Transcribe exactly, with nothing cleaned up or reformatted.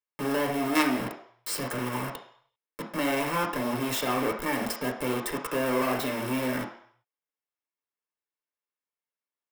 Let him in, said the Lord. It may happen he shall repent that they took their lodging here.